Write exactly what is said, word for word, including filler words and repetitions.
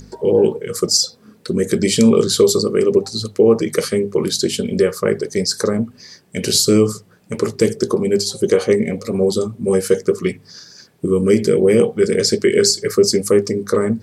all efforts to make additional resources available to support the Ikageng Police Station in their fight against crime and to serve and protect the communities of Ikageng and Promosa more effectively. We were made aware that the S A P S efforts in fighting crime